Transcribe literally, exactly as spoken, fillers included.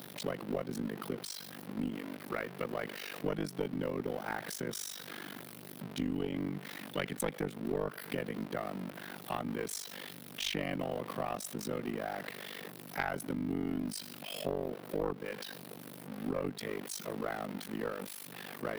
like, what does an eclipse mean, right? But like, what is the nodal axis doing? Like, it's like there's work getting done on this channel across the zodiac as the moon's whole orbit rotates around the Earth, right?